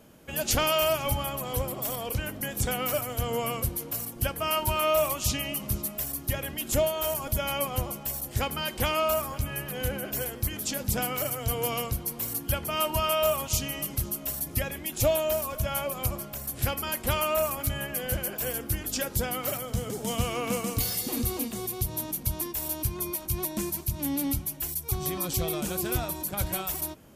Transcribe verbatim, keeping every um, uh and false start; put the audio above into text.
لبواشي گرمی تو دا خمکان بیرچتاوا لبواشی گرمی تو دا خمکان بیرچتاوا جی ماشاءالله لطرف کاکا